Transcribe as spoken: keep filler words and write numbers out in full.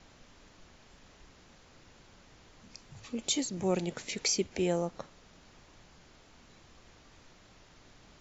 включи сборник фиксипелок